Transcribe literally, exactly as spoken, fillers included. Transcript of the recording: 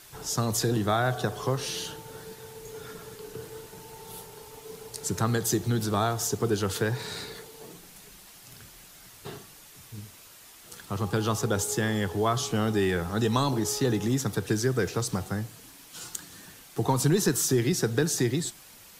Sentir l'hiver qui approche. C'est temps de mettre ses pneus d'hiver si ce n'est pas déjà fait. Alors, je m'appelle Jean-Sébastien Roy, je suis un des, euh, un des membres ici à l'Église. Ça me fait plaisir d'être là ce matin. Pour continuer cette série, cette belle série